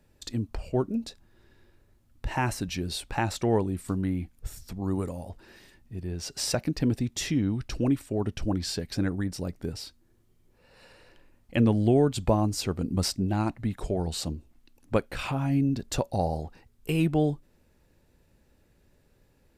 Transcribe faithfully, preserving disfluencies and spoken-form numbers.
important passages pastorally for me through it all. It is Second Timothy two, twenty-four to twenty-six, and it reads like this. And the Lord's bondservant must not be quarrelsome, but kind to all, able